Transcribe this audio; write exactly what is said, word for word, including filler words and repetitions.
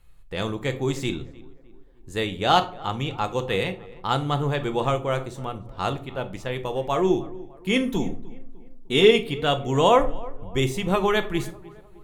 তেওঁলোকে কৈছিল যে ইয়াত আমি আগতে আন মানুহে ব্যৱহাৰ কৰা কিছুমান ভাল কিতাপ বিচাৰি পাব পাৰোঁ, কিন্তু এই কিতাপবোৰৰ বেছিভাগৰে পৃষ্ঠা